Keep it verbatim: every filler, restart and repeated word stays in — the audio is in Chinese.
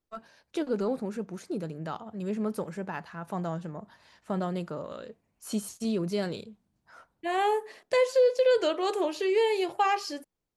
这个德国同事不是你的领导，你为什么总是把他放到什么放到那个信息邮件里？啊，但是这个德国同事愿意花时间。